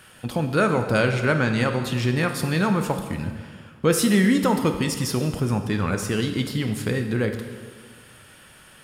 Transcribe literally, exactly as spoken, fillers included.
montrant davantage la manière dont il génère son énorme fortune. Voici les huit entreprises qui seront présentées dans la série et qui ont fait de l'actu.